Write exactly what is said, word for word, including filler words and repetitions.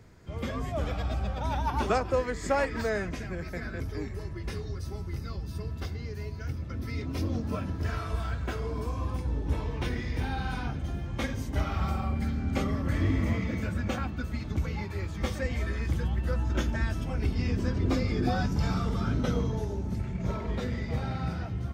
Laat over site, man.